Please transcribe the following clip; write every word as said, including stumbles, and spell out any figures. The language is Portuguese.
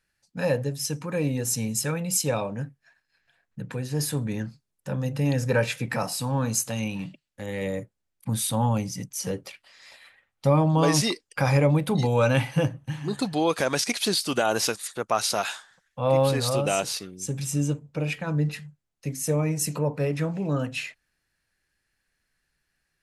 É, deve ser por aí, assim, esse é o inicial, né? Depois vai subindo. Também tem as gratificações, tem é, funções, etcétera. Então é Mas uma e, carreira muito e- boa, né? muito boa, cara. Mas o que que precisa estudar nessa pra passar? O que que Oh, precisa estudar, nossa, assim? você precisa praticamente, tem que ser uma enciclopédia ambulante.